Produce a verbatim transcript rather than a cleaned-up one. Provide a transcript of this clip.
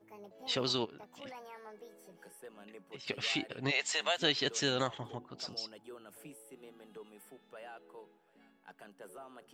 Ich habe so... Ich, viel, nee, erzähl weiter, ich erzähle danach noch mal kurz was.